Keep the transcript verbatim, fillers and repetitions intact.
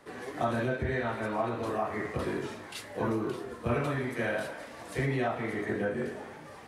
அந்த நிலத்திலே நாங்கள் வாழ்பவர்களாக இருப்பது ஒரு வறுமை மிக்க செய்தியாக இருக்கின்றது.